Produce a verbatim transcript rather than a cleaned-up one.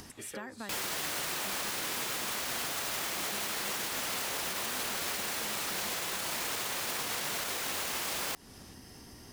Start by